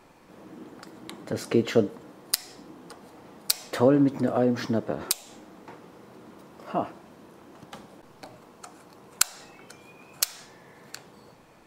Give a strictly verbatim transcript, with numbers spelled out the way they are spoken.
Das geht schon toll mit einem Schnapper. Ha.